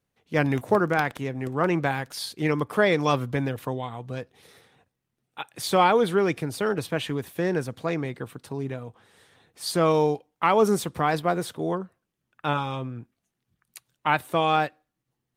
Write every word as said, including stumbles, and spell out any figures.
You got a new quarterback. You have new running backs. You know, McCray and Love have been there for a while, but so I was really concerned, especially with Finn as a playmaker for Toledo. So I wasn't surprised by the score. Um, I thought